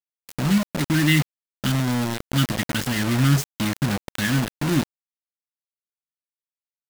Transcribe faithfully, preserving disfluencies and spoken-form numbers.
で、これで、あのー、待っててください、呼びますっていうふうなことをやるんだけど、